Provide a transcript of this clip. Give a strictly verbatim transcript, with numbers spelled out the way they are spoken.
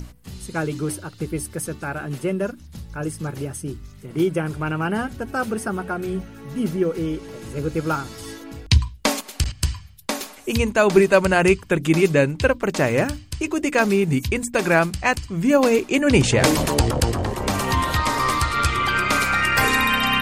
sekaligus aktivis kesetaraan gender, Kalis Mardiasi. Jadi jangan kemana-mana, tetap bersama kami di V O A Executive Lounge. Ingin tahu berita menarik, terkini, dan terpercaya? Ikuti kami di Instagram at V O A Indonesia.